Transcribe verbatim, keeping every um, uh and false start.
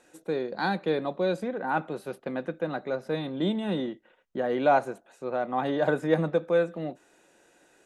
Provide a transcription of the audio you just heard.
este, ah, que no puedes ir, ah, pues este, métete en la clase en línea y, y ahí la haces, pues, o sea, no, ahí ahora sí ya no te puedes como